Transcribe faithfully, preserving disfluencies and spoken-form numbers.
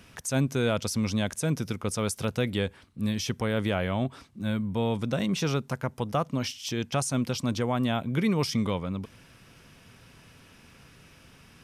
akcenty, a czasem już nie akcenty, tylko całe strategie się pojawiają, bo wydaje mi się, że taka podatność czasem też na działania greenwashingowe, no bo